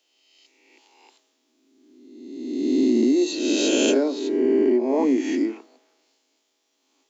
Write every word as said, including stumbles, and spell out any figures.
И сейчас прямой эфир.